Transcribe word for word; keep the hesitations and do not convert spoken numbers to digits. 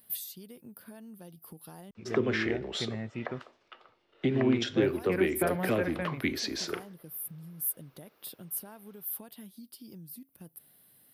schädigen können, weil die Korallen... The Machinus, in which the rutabaga cut into pieces. ...entdeckt. Und zwar wurde vor Tahiti im Südpazifik